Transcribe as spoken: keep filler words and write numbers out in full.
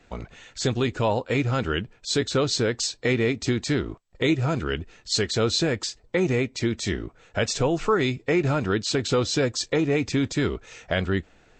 Simply call eight hundred, six oh six, eight eight two two. eight hundred, six oh six, eight eight two two. That's toll free, eight hundred, six oh six, eight eight two two. And re